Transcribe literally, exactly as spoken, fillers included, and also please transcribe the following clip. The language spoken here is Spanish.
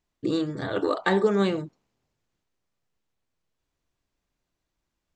fin, algo, algo nuevo.